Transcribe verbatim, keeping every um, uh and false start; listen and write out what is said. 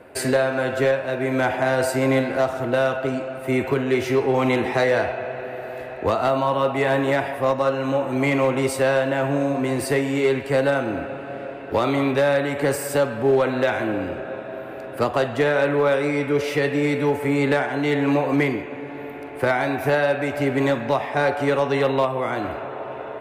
الإسلام جاء بمحاسن الأخلاق في كل شؤون الحياة، وأمر بأن يحفظ المؤمن لسانه من سيء الكلام، ومن ذلك السب واللعن، فقد جاء الوعيد الشديد في لعن المؤمن. فعن ثابت بن الضحاك رضي الله عنه